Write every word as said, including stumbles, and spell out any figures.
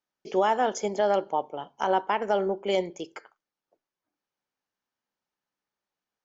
Situada al centre del poble, a la part del nucli antic.